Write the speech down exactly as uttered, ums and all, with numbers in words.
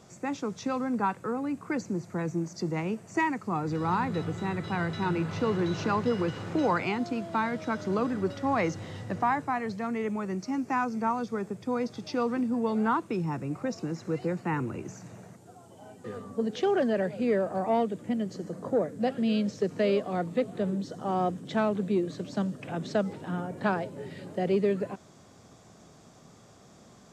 Special children got early Christmas presents today. Santa Claus arrived at the Santa Clara County Children's Shelter with four antique fire trucks loaded with toys. The firefighters donated more than ten thousand dollars worth of toys to children who will not be having Christmas with their families. Well, the children that are here are all dependents of the court. That means that they are victims of child abuse of some, of some uh, type, that either... The